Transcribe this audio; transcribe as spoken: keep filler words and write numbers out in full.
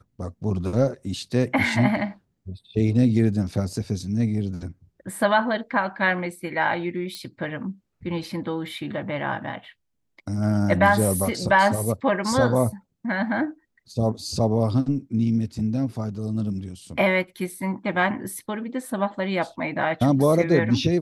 Bak burada işte işin şeyine girdin, felsefesine girdin. Sabahları kalkar mesela yürüyüş yaparım güneşin doğuşuyla beraber. Ha, E ben güzel bak, si- sa- ben sabah sporumu sabah Hı hı. sab- sabahın nimetinden faydalanırım diyorsun. Evet, kesinlikle ben sporu bir de sabahları yapmayı daha Ha, çok bu arada bir seviyorum. şey